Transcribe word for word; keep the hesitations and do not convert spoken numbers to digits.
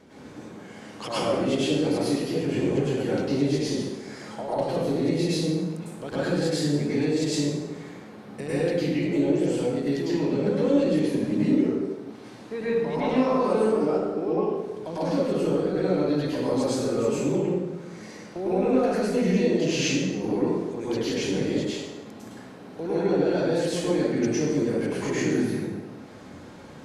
Kardeşim nasip yapacak olacak ya diyeceksin. Alt alta diyeceksin, bakacaksın, göreceksin. Eğer ki bir inanıyorsan bir etki olduğunu devam edeceksin. Bilmiyorum. Evet, ama o alt hafta sonra ben herhalde ki Allah'ın razı olsun. Onun arkasında yürüyen iki kişi doğru. on iki yaşında genç. Onunla beraber spor yapıyoruz, çok iyi yapıyoruz, koşuyoruz diye.